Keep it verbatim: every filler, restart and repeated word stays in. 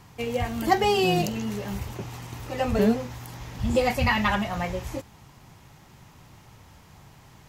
Sabi, kailan ba yun? Hindi kasi na kami umalis.